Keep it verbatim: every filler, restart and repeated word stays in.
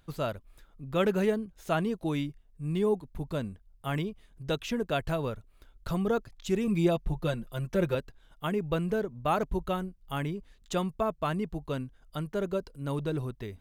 नुसार गढ़गयन सानिकोई निओग फुकन आणि दक्षिण काठावर खमरक चिरिंगियाफुकन अंतर्गत आणि बंदर बारफुकान आणि चंपा पानीपुकन अंतर्गत नौदल होते.